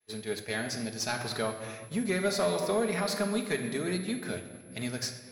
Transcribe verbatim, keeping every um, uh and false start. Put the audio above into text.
to his parents, and the disciples go, "You gave us all authority. How come we couldn't do it and you could?" And he looks,